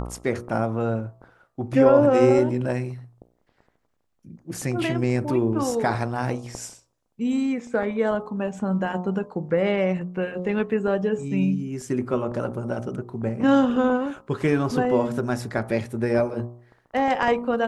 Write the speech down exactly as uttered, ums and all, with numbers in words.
despertava o pior Aham. dele, né? Os Eu lembro sentimentos muito. carnais. Isso, aí ela começa a andar toda coberta. Tem um episódio assim. E isso ele coloca ela pra andar toda coberta. Aham. Porque ele não suporta Mas mais ficar perto dela. é, aí quando